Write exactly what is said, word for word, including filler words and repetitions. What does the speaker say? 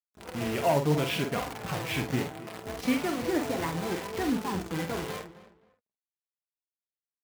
以澳洲的视角看世界。时政热线栏目正在行动。